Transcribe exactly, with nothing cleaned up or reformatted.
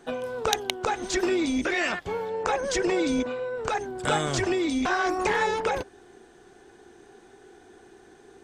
What what you need? What you need? What what you need?